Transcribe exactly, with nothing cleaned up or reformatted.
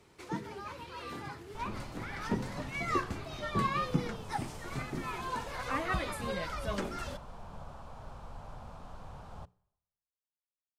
I haven't seen it, so